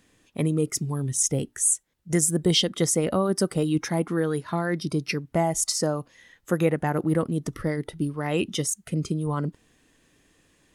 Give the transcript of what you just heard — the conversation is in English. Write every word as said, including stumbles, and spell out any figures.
and he makes more mistakes. Does the bishop just say, oh, it's okay, you tried really hard, you did your best, so forget about it, we don't need the prayer to be right, just continue on?